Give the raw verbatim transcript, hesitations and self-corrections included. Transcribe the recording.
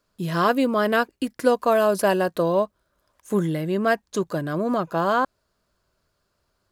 ह्या विमानाक इतलो कळाव जाला तो, फुडलें विमान चुकना मूं म्हाका?